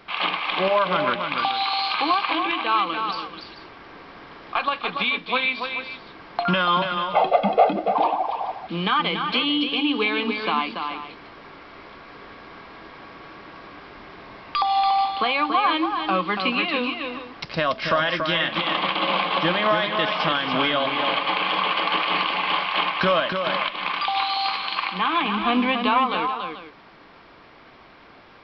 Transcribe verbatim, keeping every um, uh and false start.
Four hundred. Four hundred dollars. I'd like a D, please. No. Not a D anywhere in sight. Player one, over to you. Okay, I'll try it again. Do me right this time, wheel. Good. Nine hundred dollars.